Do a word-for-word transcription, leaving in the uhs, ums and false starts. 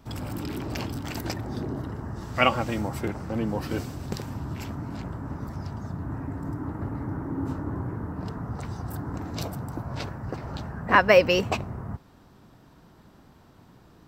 I don't have any more food. I need more food. That baby.